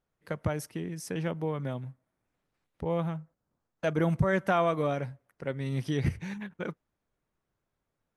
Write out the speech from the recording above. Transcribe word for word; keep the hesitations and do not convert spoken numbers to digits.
capaz que seja boa mesmo. Porra, abriu um portal agora pra mim aqui.